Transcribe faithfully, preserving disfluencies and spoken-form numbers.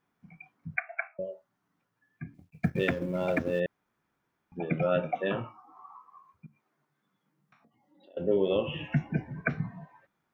tema de debate. Saludos.